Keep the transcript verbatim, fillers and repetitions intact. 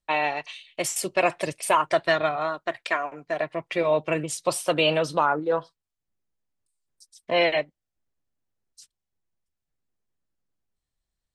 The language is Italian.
è, è super attrezzata per, per camper, è proprio predisposta bene, o sbaglio? Eh,